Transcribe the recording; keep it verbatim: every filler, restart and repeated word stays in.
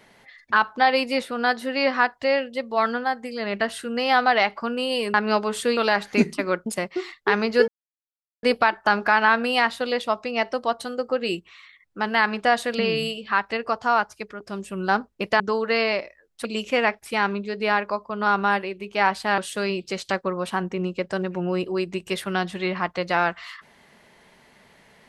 আপনার এই যে সোনাঝুরির হাটের যে বর্ণনা দিলেন, এটা শুনেই আমার এখনই, আমি অবশ্যই চলে আসতে ইচ্ছে করছে। আমি যদি পারতাম, কারণ আমি আসলে শপিং এত পছন্দ করি। মানে আমি তো আসলে হুম। এই হাটের কথাও আজকে প্রথম শুনলাম। এটা দৌড়ে লিখে রাখছি, আমি যদি আর কখনো আমার এদিকে আসা, অবশ্যই চেষ্টা করব শান্তিনিকেতন এবং ওই ওই দিকে সোনাঝুরির হাটে যাওয়ার।